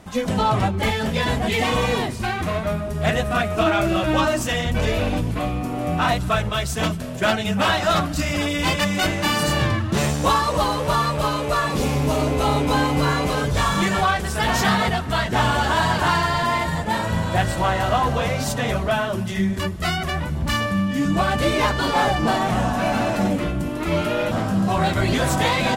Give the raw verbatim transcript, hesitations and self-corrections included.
For a million years. And if I thought our love was ending, I'd find myself drowning in my own tears. Whoa, whoa, whoa, whoa, whoa, whoa, whoa, whoa, whoa, whoa. You are the sunshine of my life. That's why I'll always stay around you. You are the apple of my eye. Forever you stay.